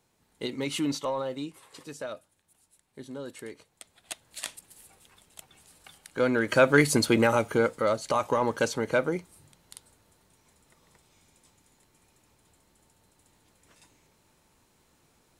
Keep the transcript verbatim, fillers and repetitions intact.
It makes you install an I D. Check this out. Here's another trick. Go into recovery, since we now have uh, stock ROM with custom recovery.